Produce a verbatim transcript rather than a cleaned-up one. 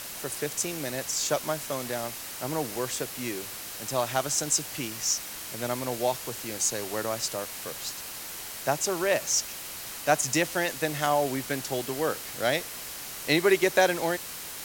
for fifteen minutes, shut my phone down. I'm going to worship you until I have a sense of peace. And then I'm going to walk with you and say, where do I start first? That's a risk. That's different than how we've been told to work, right? Anybody get that in Orange?